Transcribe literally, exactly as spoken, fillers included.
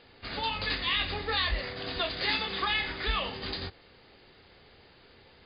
Form this apparatus so Democrats do.